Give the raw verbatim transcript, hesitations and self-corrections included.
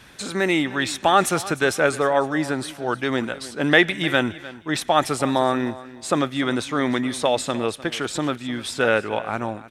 as many responses to this as there are reasons for doing this. And maybe even responses among some of you in this room when you saw some of those pictures. Some of you said, well, I don't